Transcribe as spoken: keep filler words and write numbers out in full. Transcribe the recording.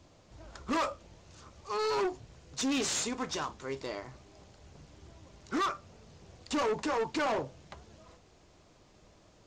Huh! Oh! Geez, super jump right there. Huh! Go, go, go!